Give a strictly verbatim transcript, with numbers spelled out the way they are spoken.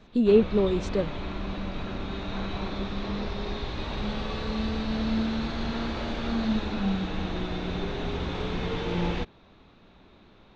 He ain't no Easter.